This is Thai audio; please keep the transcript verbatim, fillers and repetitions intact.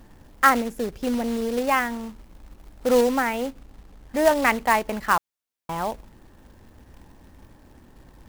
อ่านหนังสือพิมพ์วันนี้หรือยังรู้ไหมเรื่องนั้นกลายเป็นข่าวแล้ว